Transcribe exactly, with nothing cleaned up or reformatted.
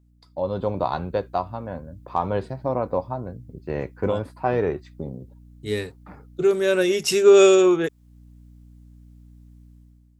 어느 정도 안 됐다 하면은 밤을 새서라도 하는 이제 그런 어, 스타일의 직구입니다. 예. 그러면은 이 직업